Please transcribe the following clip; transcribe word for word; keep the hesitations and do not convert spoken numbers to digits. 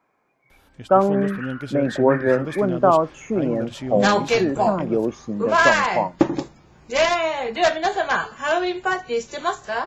当美国人问到去年同志大游行的状况。ねえ、では皆様、ハロウィンパーティーしてますか？